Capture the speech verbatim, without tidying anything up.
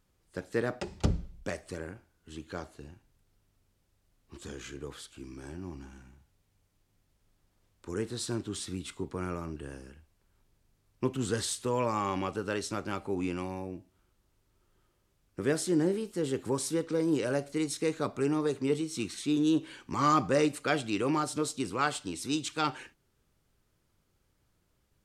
Tak teda Petr, říkáte? No to je židovský jméno, ne? Podejte sem tu svíčku, pane Lander. No tu ze stola, máte tady snad nějakou jinou? No vy asi nevíte, že k osvětlení elektrických a plynových měřicích skříní má být v každé domácnosti zvláštní svíčka.